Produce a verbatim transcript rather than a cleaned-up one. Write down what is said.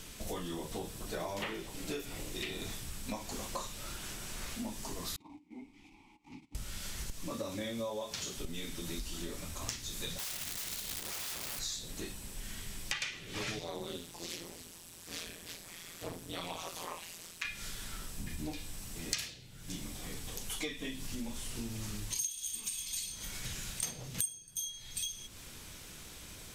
これを取ってあげて、えー、枕か枕さんまだ面側ちょっとミュートできるような感じでして横側にこれを、えー、ヤマハトランの、えー、リムヘッドをつけていきます。